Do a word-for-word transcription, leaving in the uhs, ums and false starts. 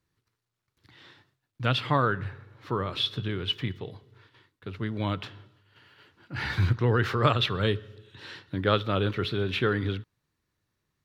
That's hard for us to do as people because we want glory for us, right? And God's not interested in sharing his